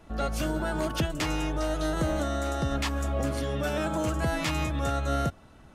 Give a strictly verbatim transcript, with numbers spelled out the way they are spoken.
Dazu memur candi mana, ujung memur naik mana.